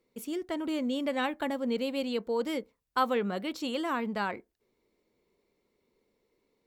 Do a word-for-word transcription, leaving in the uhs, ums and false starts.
கடைசியில் தன்னுடைய நீண்ட நாள் கனவு நிறைவேறிய போது அவள் மகிழ்ச்சியில் ஆழ்ந்தாள்.